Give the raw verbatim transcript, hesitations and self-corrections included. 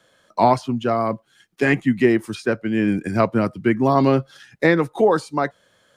Awesome job. Thank you, Gabe, for stepping in and helping out the Big Llama. And, of course, my